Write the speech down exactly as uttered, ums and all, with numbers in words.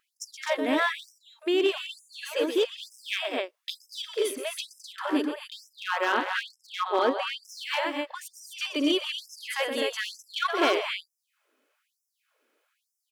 वरना मेरी उम्मीद से भी है कि इसमें जितने आराम माहौल दिया है, जितनी भी संगीत है